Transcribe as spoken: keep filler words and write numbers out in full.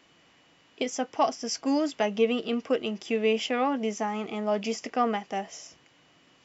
It supports the schools by giving input in curatorial design and logistical matters